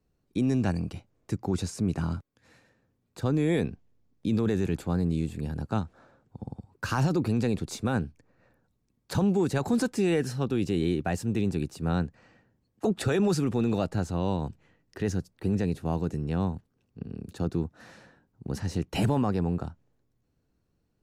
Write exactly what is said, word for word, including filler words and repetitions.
있는다는 게 듣고 오셨습니다. 저는 이 노래들을 좋아하는 이유 중에 하나가 어, 가사도 굉장히 좋지만 전부 제가 콘서트에서도 이제 말씀드린 적 있지만 꼭 저의 모습을 보는 것 같아서 그래서 굉장히 좋아하거든요. 음, 저도 뭐 사실 대범하게 뭔가